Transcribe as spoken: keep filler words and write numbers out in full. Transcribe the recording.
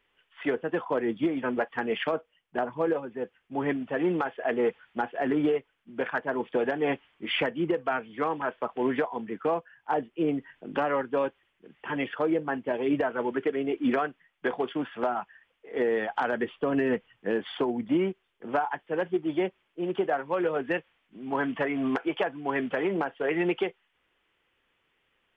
سیاست خارجی ایران و تنش‌ها در حال حاضر مهمترین مسئله مسئله به خطر افتادن شدید برجام هست و خروج آمریکا از این قرارداد، تنش‌های منطقه‌ای در روابط بین ایران به خصوص و عربستان سعودی و از طرف دیگه اینی که در حال حاضر مهمترین یکی از مهمترین مسائل اینه که